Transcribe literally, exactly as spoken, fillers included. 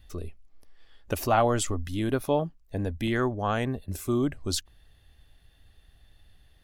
The flowers were beautiful, and the beer, wine, and food was